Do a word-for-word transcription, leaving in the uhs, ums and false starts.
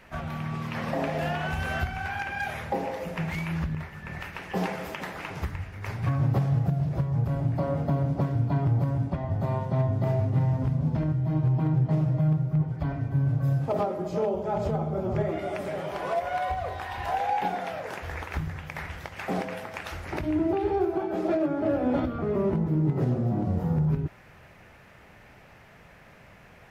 How about the Joel Gottschalk on the bass?